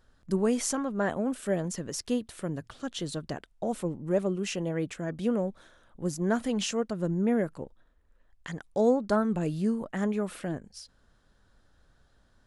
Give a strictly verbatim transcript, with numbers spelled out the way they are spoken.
The way some of my own friends have escaped from the clutches of that awful revolutionary tribunal was nothing short of a miracle, and all done by you and your friends.